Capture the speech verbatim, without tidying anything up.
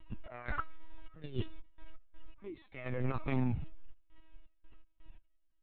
Uh, pretty, pretty standard, nothing